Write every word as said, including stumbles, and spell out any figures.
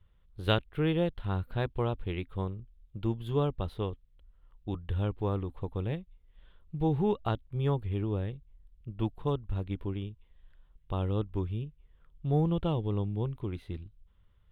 যাত্ৰীৰে ঠাহ খাই পৰা ফেৰীখন ডুব যোৱাৰ পাছত উদ্ধাৰ পোৱা লোকসকলে বহু আত্মীয়ক হেৰুৱাই দুখত ভাগি পৰি পাৰত বহি মৌনতা অৱলম্বন কৰিছিল।